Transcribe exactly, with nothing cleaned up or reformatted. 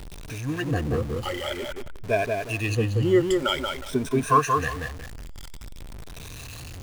Do you remember, I added, that it is a year tonight since we first met?